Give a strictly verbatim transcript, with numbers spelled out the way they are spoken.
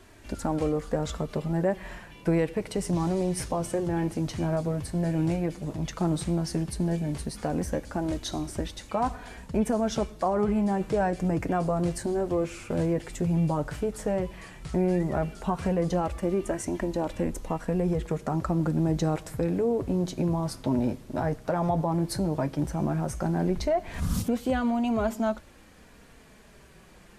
Ցան ոլորտի աշխատողները դու երբեք չես իմանում ինչ սպասել, նրանց ինչ հնարավորություններ ունի եւ ինչքան ուսումնասիրություններ են ցույց տալիս, այդքան մեծ շանսեր չկա։ Ինձ համար շատ տարօրինակ է այդ մեկնաբանությունը, որ երգչուհին Բաքվից է, փախել է ջարդերից, այսինքն ջարդերից փախել է, երկրորդ անգամ գնում է ջարդվելու, ինչ իմաստ ունի։ Այդ տրամաբանությունը ուղղակի ինձ համար հասկանալի չէ։ Լուսիա Մոնի մասնակ